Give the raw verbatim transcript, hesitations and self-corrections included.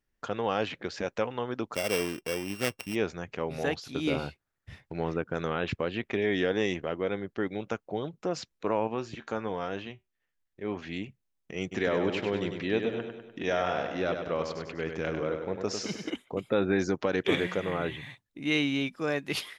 Canoagem, que eu sei até o nome do cara, é o, é o Isaquias, né? Que é o monstro Isaquias. da, o monstro da canoagem, pode crer. E olha aí, agora me pergunta quantas provas de canoagem eu vi entre a Entre a última última Olimpíada Olimpíada e e a, e a, a e a próxima que próxima que vai vai ter ter agora. agora. Quantas, Quantas. quantas vezes eu parei pra ver canoagem? E aí, e aí, quantas?